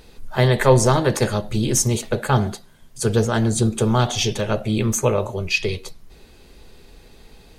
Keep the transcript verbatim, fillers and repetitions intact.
Eine kausale Therapie ist nicht bekannt, so dass eine symptomatische Therapie im Vordergrund steht.